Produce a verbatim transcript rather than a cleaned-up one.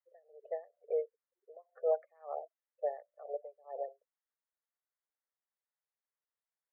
Family church is Mokuakawa Church on the Big Island.